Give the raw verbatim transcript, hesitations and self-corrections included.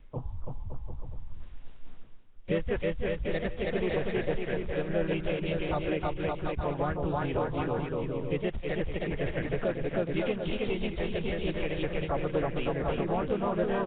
Yes, yes, yes, yes, yes, similarly changing apply, apply, apply for one to zero, zero, zero. Is it statistically different? Because, because you can keep changing, changing, changing, getting different probability. But you want to know whether